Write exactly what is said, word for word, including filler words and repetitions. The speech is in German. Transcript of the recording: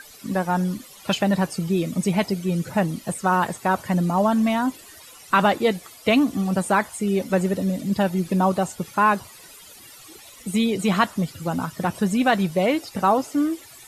daran verschwendet hat zu gehen. Und sie hätte gehen können. Es war, es gab keine Mauern mehr. Aber ihr Denken, und das sagt sie, weil sie wird in dem Interview genau das gefragt, sie, sie hat nicht drüber nachgedacht. Für sie war die Welt draußen